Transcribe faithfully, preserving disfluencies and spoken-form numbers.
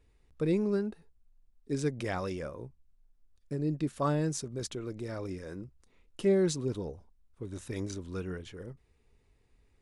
But England is a Gallio, and in defiance of Mister Le Gallienne, cares little for the things of literature.